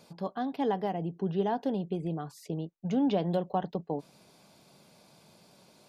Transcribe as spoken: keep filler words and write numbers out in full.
anche alla gara di pugilato nei pesi massimi, giungendo al quarto posto.